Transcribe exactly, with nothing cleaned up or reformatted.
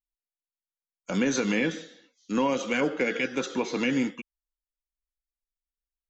A més a més, no es veu que aquest desplaçament impliqui